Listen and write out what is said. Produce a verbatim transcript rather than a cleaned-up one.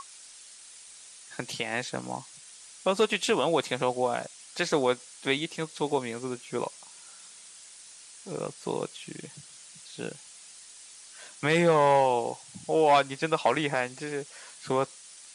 很甜是吗？恶作剧之吻我听说过哎，这是我唯一听说过名字的剧了。恶作剧之没有哇，你真的好厉害！你这是说